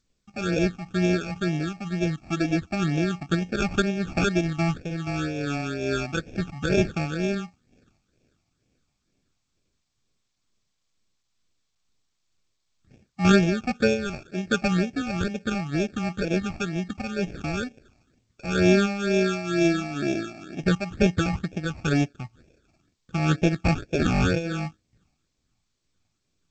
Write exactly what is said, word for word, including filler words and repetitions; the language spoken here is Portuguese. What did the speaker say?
Parece que foi muito divertido, eu gostei muito, tô interessado em falar deles lançando Back to Back também. Mas a gente tá muito animado pra ver, que me parece ser muito promissor. Aí eu já tô aceitando isso aqui da feita. Então aquele pastel